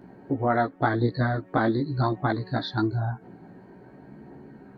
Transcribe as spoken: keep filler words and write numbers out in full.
वडा पालिका पालिका गाउँपालिकासँग